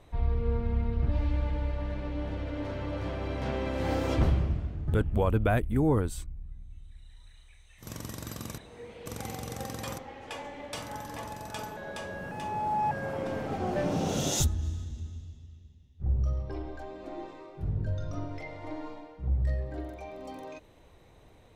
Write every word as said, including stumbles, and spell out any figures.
But what about yours?